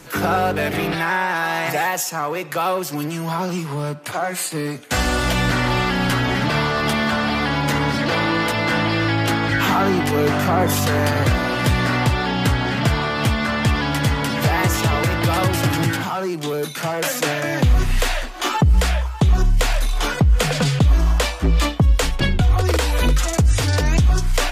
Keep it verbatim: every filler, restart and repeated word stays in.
Club every night. That's how it goes when you Hollywood perfect. Hollywood perfect. That's how it goes when you Hollywood perfect.